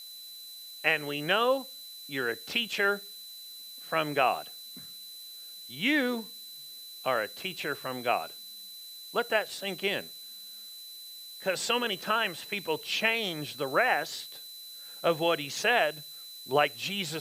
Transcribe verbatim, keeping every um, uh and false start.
And we know you're a teacher from God. You are a teacher from God. Let that sink in. Because so many times people change the rest of what he said, like Jesus